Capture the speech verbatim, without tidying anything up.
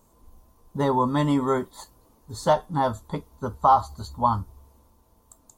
There were many routes. The sat-nav picked the fastest one.